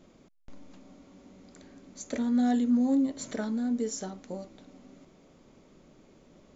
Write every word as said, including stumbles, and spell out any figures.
страна лимония страна без забот